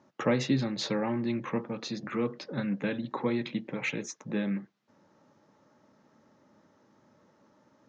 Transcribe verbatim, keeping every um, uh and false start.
Prices on surrounding properties dropped and Daly quietly purchased them.